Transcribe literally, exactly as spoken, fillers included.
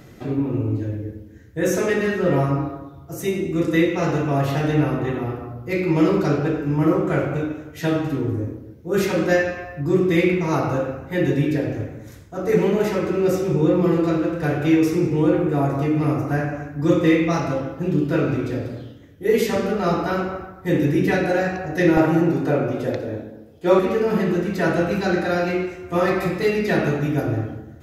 ਮਨਾਉਣੀ ਚਾਹੀਦੀ ਹੈ। ਇਸ ਸਮੇਂ ਦੇ ਦੌਰਾਨ ਅਸੀਂ ਗੁਰੂ ਤੇਗ ਬਹਾਦਰ ਪਾਤਸ਼ਾਹ ਦੇ ਨਾਮ ਦੇ ਨਾਲ ਇੱਕ ਮਨੋਕਲਪਿਤ ਮਨੋਕਲਪਿਤ ਸ਼ਬਦ ਜੋੜਦੇ ਹਾਂ। ਉਹ ਸ਼ਬਦ ਹੈ ਗੁਰੂ ਤੇਗ ਬਹਾਦਰ ਹਿੰਦ ਦੀ ਚਾਦਰ। ਅਤੇ ਹੁਣ ਉਹ ਸ਼ਬਦ ਨੂੰ ਅਸੀਂ ਹੋਰ ਮਨੋਕਲਪਿਤ ਕਰਕੇ ਉਸ ਨੂੰ ਹੋਰ ਵਿਗਾੜ ਕੇ ਬਣਾ ਦਿੱਤਾ ਹੈ ਗੁਰੂ ਤੇਗ ਬਹਾਦਰ ਹਿੰਦੂ ਧਰਮ ਦੀ ਚਾਦਰ। ਇਹ ਸ਼ਬਦ ਨਾ ਤਾਂ ਹਿੰਦ ਦੀ ਚਾਦਰ ਹੈ ਅਤੇ ਨਾ ਹੀ ਹਿੰਦੂ ਧਰਮ ਦੀ ਚਾਦਰ ਹੈ, ਕਿਉਂਕਿ ਜਦੋਂ ਹਿੰਦ ਦੀ ਚਾਦਰ ਦੀ ਗੱਲ ਕਰਾਂਗੇ ਤਾਂ ਇਹ ਖਿੱਤੇ ਦੀ ਚਾਦਰ ਦੀ ਗੱਲ ਹੈ।